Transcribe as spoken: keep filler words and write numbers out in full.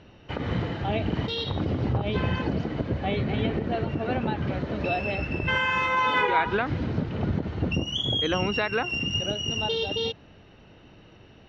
Aí, aí, aí, અહીંયા ખબર મારે પ્રશ્ન છે આટલા એટલે હું છે આટલા પ્રશ્ન મારે